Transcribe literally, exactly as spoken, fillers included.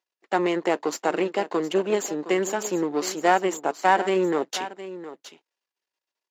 a Costa Rica con lluvias intensas y nubosidad esta tarde y noche.